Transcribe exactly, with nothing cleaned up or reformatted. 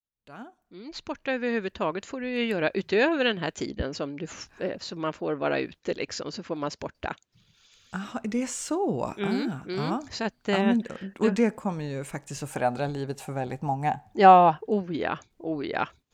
Mm, sporta överhuvudtaget får du ju göra utöver den här tiden som, du, som man får vara ute liksom, så får man sporta. Ah, det är så? Mm, ah, mm. Ah. så att, ja, men, och det kommer ju faktiskt att förändra livet för väldigt många. Ja, oh ja, oh ja.